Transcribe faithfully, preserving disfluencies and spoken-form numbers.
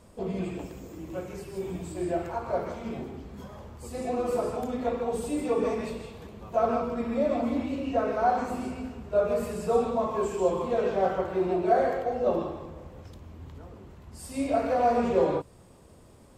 Por isso, e para que esse produto seja atrativo, segurança pública possivelmente está no primeiro item de análise da decisão de uma pessoa viajar para aquele lugar ou não. Se aquela região